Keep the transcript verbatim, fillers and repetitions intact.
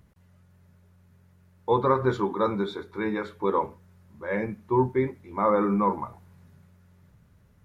Otras de sus grandes estrellas fueron Ben Turpin y Mabel Normand.